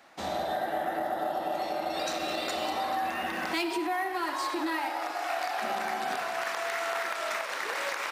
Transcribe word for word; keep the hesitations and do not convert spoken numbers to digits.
Thank you very much. Good night.